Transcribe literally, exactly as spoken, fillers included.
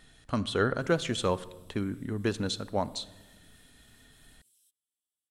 Come, sir, address yourself to your business at once.